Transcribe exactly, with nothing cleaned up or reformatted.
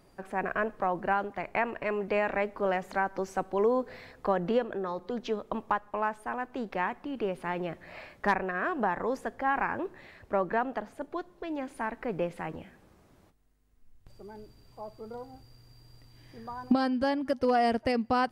pelaksanaan program T M M D Reguler seratus sepuluh Kodim nol tujuh empat belas Salatiga di desanya, karena baru sekarang program tersebut menyasar ke desanya. Mantan Ketua R T empat